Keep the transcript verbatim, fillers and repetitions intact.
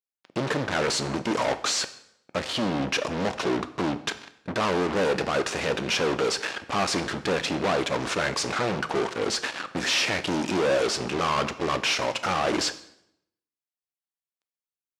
In comparison with the ox, a huge, mottled brute, dull red about the head and shoulders, passing to dirty white on the flanks and hindquarters, with shaggy ears and large bloodshot eyes.